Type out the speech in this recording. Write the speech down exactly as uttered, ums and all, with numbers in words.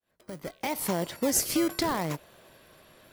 but the effort was futile.